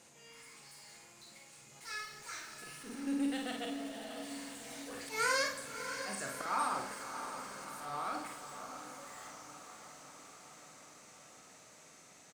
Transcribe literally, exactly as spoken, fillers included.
That's a frog. Frog.